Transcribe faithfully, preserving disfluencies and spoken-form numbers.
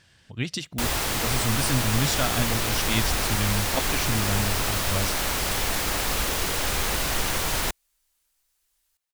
richtig gut, dass es so ein bisschen ein gemischter Eindruck entsteht zu dem optischen Design des Abenteuers.